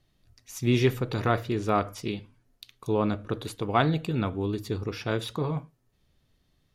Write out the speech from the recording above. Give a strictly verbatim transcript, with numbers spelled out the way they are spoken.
Свіжі фотографії з акції: колона протестувальників на вулиці Грушевського